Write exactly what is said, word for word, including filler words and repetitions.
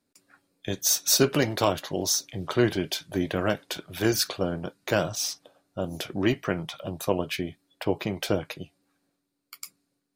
Its sibling titles included the direct Viz clone "Gas" and reprint anthology "Talking Turkey".